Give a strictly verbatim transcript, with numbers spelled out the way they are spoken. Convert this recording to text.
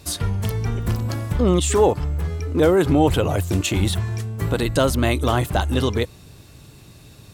Mm, sure, there is more to life than cheese, but it does make life that little bit